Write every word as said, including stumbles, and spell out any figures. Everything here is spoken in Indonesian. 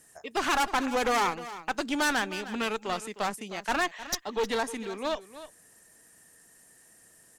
Itu harapan gue doang. Atau gimana nih menurut lo situasinya? Karena gue jelasin dulu.